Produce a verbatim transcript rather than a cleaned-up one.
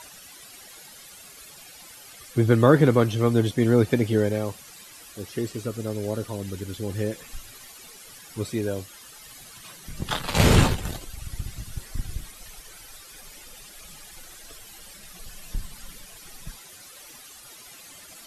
We've been marking a bunch of them, they're just being really finicky right now. They'll chase us up and down the water column, but they just won't hit. We'll see though.